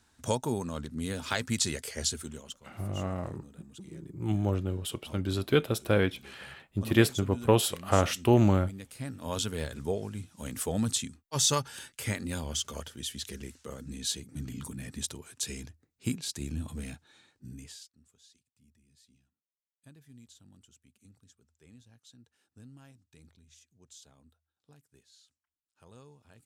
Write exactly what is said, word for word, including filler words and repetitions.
пågående og lidt mere high-pitchet. Jeg kan selvfølgelig også godt. А, можно его, собственно, без ответа оставить. Интересный вопрос, а что мы... Men jeg kan også være alvorlig og informativ. Og så kan jeg også godt, hvis vi skal lægge børnene i seng med en lille godnathistorie, tale helt stille og være næsten forsigtig i det, jeg siger. And if you need someone to speak English with a Danish accent, then my Denglish would sound like this. Hello, I